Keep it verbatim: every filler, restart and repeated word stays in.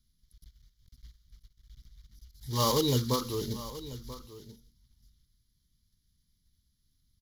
وهقول لك برضو إيه.